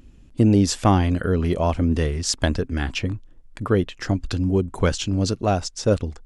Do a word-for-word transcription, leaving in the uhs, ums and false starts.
In these fine early autumn days spent at Matching, the great Trumpeton Wood question was at last settled.